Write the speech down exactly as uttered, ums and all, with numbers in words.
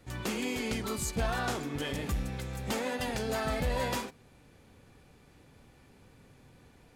y búscame en el aire.